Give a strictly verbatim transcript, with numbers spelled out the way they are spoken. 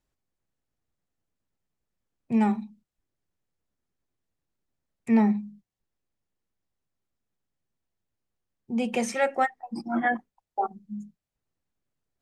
No, no. Di que es frecuente en zonas.